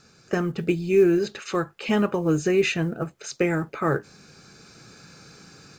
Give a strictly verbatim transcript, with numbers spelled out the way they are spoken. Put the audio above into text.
them to be used for cannibalization of the spare part.